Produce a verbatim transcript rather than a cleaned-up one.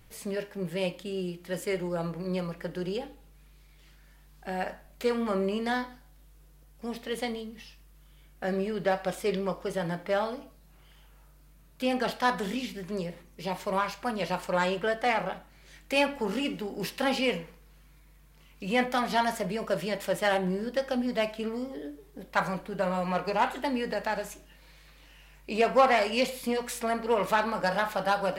O senhor que me vem aqui trazer a minha mercadoria uh, tem uma menina com uns três aninhos. A miúda apareceu-lhe uma coisa na pele, tem gastado rios de dinheiro. Já foram à Espanha, já foram à Inglaterra, tem corrido o estrangeiro. E então já não sabiam o que haviam de fazer à miúda, que a miúda aquilo, estavam tudo amargurados da miúda estar assim. E agora este senhor que se lembrou levar uma garrafa de água